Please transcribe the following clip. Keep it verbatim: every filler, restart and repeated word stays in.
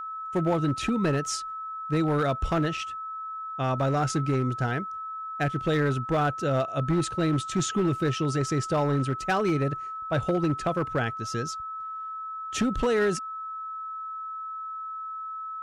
For more than two minutes, they were uh, punished uh, by loss of game time. After players brought uh, abuse claims to school officials, they say Stallings retaliated by holding tougher practices. Two players